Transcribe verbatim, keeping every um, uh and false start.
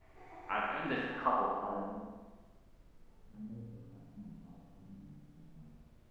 I've done this a couple times.